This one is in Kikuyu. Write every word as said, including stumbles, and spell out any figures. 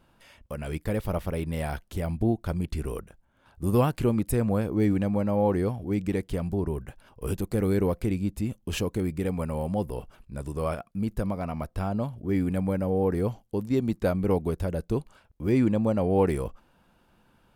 ona wikare barabara-inĩ ya Kiambu Kamiti Road. Thutha wa kilomita ĩmwe wĩyune mwena wa ũrĩo wĩingĩre Kiambu Road, ũhĩtũke rũĩ rwa Kĩrigiti ũcoke wĩingĩre mwena wa ũmotho, na thutha wa mita magana matano wĩyune mwena wa ũrĩo ũthiĩ mita mĩrongo ĩtandatũ wĩyune mwena wa ũrĩo.